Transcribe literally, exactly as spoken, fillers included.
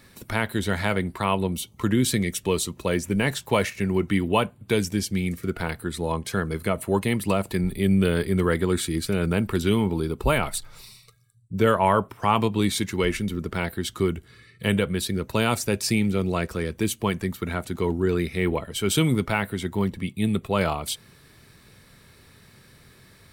The Packers are having problems producing explosive plays. The next question would be, what does this mean for the Packers long term? They've got four games left in, in the in the regular season and then presumably the playoffs. There are probably situations where the Packers could end up missing the playoffs. That seems unlikely. At this point, things would have to go really haywire. So assuming the Packers are going to be in the playoffs,